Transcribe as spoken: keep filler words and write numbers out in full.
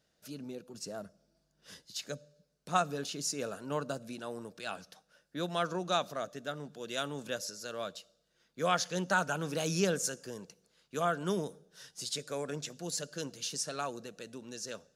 Ieri miercuri seara. Zice că Pavel și Sila n-au dat vina unul pe altul. Eu m-aș ruga, frate, dar nu pot, ea nu vrea să se roage. Eu aș cânta, dar nu vrea el să cânte. Eu aș, nu, zice că au început să cânte și să laude pe Dumnezeu.